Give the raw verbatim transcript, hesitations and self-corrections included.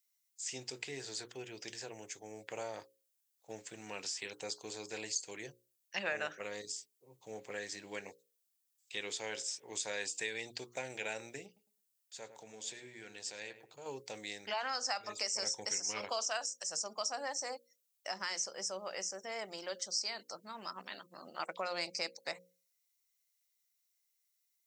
Siento que eso se podría utilizar mucho como para confirmar ciertas cosas de la historia, Es como verdad. para, es- como para decir, bueno, quiero saber, s- o sea, este evento tan grande, o sea, cómo se vivió en esa época o también, Claro, o sea, porque pues, para esos, esas son confirmar. cosas, esas son cosas de hace, ajá, eso, eso, eso es de mil ochocientos, ¿no? Más o menos, no, no recuerdo bien qué época es.